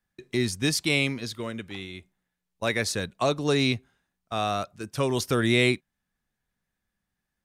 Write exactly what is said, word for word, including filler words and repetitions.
is this game is going to be, like I said, ugly. Uh, the total's thirty-eight.